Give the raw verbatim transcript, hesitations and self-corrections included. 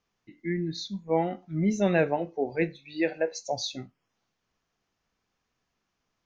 et une souvent mise en avant pour réduire l'abstention.